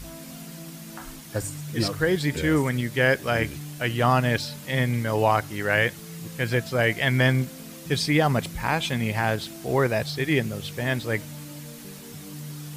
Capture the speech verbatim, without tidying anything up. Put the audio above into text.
That's, it's know, crazy too yeah. when you get like a Giannis in Milwaukee, right? Because it's like, and then to see how much passion he has for that city and those fans, like